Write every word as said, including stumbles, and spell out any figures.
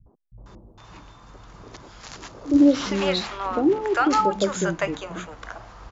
Смешно. Кто научился таким шуткам?